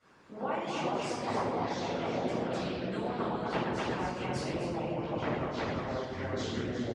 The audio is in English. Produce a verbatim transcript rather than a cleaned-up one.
Why the shots? No one